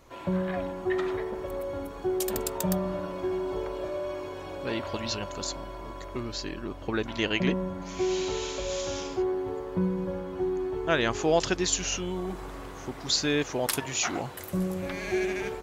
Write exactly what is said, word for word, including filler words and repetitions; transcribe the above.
Bah, ils produisent rien de toute façon. Donc, eux, c'est le problème, il est réglé. Allez, hein, faut rentrer des sous-sous. Faut pousser, faut rentrer du sioux. Hein.